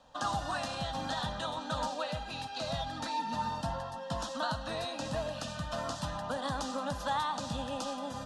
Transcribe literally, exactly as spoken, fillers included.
Find him.